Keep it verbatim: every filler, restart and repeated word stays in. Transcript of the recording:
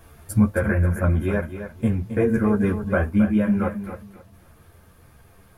mismo terreno familiar en Pedro de Valdivia Norte.